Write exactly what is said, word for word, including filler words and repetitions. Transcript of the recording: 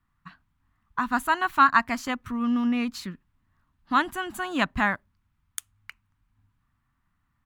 Afasa no fa akɛhyɛ puru no n'ekyir. Hɔn tenten yɛ pɛr.